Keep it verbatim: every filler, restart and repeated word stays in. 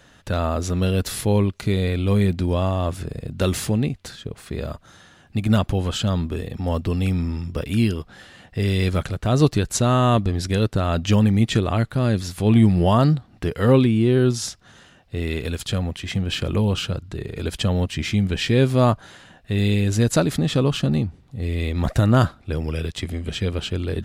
הייתה זמרת פולק לא ידועה ודלפונית שהופיעה, נגנה פה ושם במועדונים בעיר, וההקלטה הזאת יצאה במסגרת ה-Joni Mitchell Archives Volume one, The Early Years, אלף תשע מאות שישים ושלוש עד אלף תשע מאות שישים ושבע, זה יצא לפני שלוש שנים, מתנה ליום הולדת שבעים ושבע של